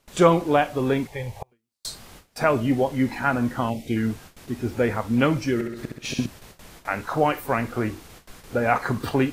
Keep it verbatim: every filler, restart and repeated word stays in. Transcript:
Don't let the LinkedIn police tell you what you can and can't do, because they have no jurisdiction, and quite frankly, they are completely